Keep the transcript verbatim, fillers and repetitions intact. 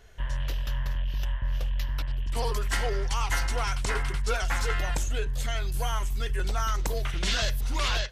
Toe to toe, I strike with the best. If I spit ten rhymes, nigga, nine gon' connect.